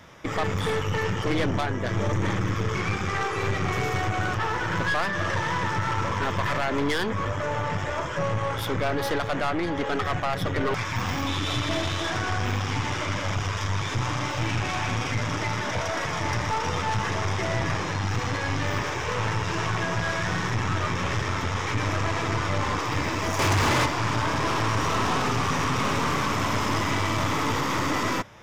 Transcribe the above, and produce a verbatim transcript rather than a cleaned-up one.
Hip-hop Korean banda. Ito pa, napakarami niyan. So gaano sila kadami, hindi pa nakapasok yung mga